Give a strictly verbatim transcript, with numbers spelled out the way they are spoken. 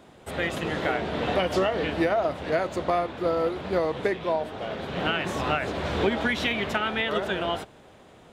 Space in your car. That's right. Yeah, yeah. It's about uh, you know a big golf bag. Nice, nice. Well, we appreciate your time, man. Looks like an awesome.